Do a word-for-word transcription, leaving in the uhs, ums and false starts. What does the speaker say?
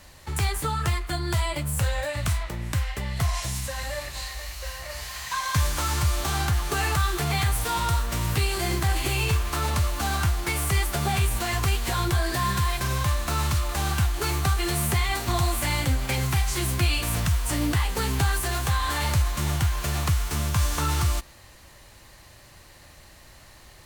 Dance floor anthem, let it surge. Surge. We're on the dance floor, feeling the heat. This is the place where we come alive. We're bumping the samples and infectious beats. Tonight we're gonna survive.